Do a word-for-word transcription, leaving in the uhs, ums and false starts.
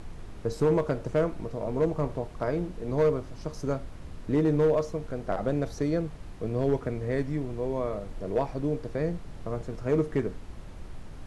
بس هما كان تفاهم عمرهم ما كانوا متوقعين ان هو يبقى الشخص ده. ليه؟ لان هو اصلا كان تعبان نفسيا، وان هو كان هادي، وان هو كان لوحده، انت فاهم، فما كانش متخيله في كده.